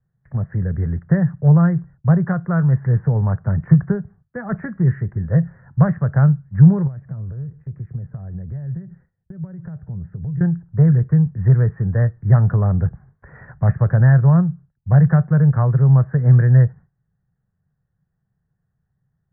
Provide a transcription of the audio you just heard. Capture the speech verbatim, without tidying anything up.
çıkmasıyla birlikte olay barikatlar meselesi olmaktan çıktı ve açık bir şekilde Başbakan Cumhurbaşkanlığı çekişmesi haline geldi ve barikat konusu bugün devletin zirvesinde yankılandı. Başbakan Erdoğan barikatların kaldırılması emrini